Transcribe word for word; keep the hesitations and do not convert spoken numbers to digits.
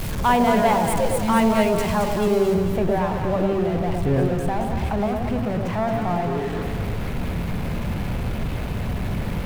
I know best. It's, I'm going to help you figure out what you know best for yourself. A lot of people are terrified